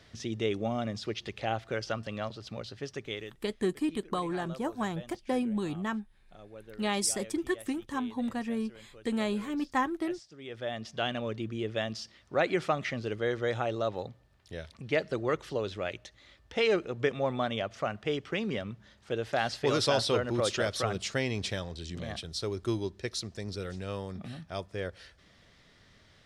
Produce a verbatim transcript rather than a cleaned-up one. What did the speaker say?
Kể từ khi được bầu làm giáo hoàng cách đây mười năm, Ngài sẽ chính thức viếng thăm Hungary từ ngày hai mươi tám đến Get the workflows right. Pay a bit more money up front. Pay premium for the fast fail, well, this fast also learn approach up front. Some of the training challenges you yeah. mentioned. So with Google, pick some things that are known mm-hmm. out there.